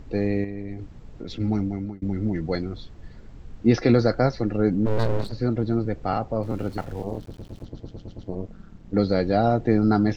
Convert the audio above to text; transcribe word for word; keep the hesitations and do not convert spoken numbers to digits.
de pues, muy, muy, muy, muy, muy buenos. Y es que los de acá son, re- no sé si son rellenos de papa o son rellenos de arroz, o- o- o- o- o- o- o- o- los de allá tienen una mezcla